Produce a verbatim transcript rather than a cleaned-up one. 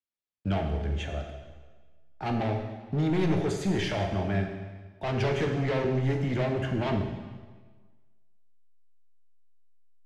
نام برده می شود. اما نیمه نخستین شاهنامه، آنجا که رویارویی ایران و توران